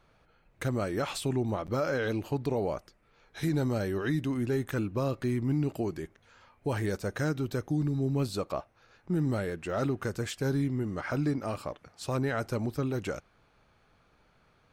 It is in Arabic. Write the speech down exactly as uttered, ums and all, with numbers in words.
كما يحصل مع بائع الخضروات حينما يعيد إليك الباقي من نقودك وهي تكاد تكون ممزقة، مما يجعلك تشتري من محل آخر صانعة مثلجات.